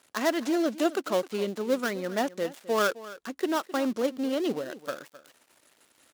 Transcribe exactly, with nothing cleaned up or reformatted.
I had a deal of difficulty in delivering your message, for I could not find Blakeney anywhere at first.